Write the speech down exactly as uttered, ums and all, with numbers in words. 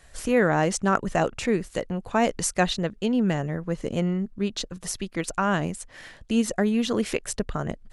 Theorize not without truth that in quiet discussion of any matter within reach of the speaker's eyes, these are usually fixed upon it,